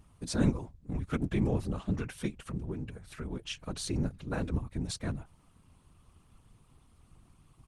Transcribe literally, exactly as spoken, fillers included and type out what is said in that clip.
its angle, and we couldn't be more than a hundred feet from the window through which I'd seen that landmark in the scanner.